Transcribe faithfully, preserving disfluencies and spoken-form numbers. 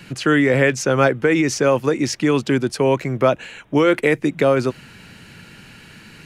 through your head. So, mate, be yourself. Let your skills do the talking, but work ethic goes